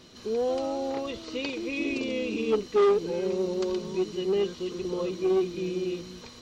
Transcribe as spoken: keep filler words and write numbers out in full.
Усі гілки обідне суть моєї,